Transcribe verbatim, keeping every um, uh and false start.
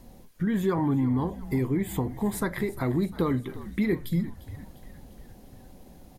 Plusieurs monuments et rues sont consacrés à Witold Pilecki.